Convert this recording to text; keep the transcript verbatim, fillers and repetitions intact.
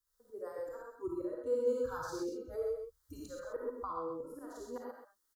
गिरायकाक courier केल्ली खाशेली भेट तिचे कडेन पावोंकूच नाशिल्ल्यान